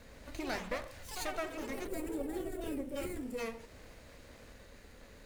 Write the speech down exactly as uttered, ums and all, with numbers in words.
কি লাগবে সেটা একটু দেখে দেখে যে